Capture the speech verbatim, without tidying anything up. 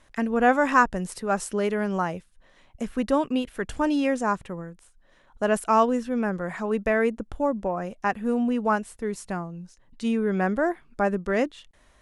And whatever happens to us later in life, if we don't meet for twenty years afterwards, let us always remember how we buried the poor boy at whom we once threw stones. Do you remember? By the bridge?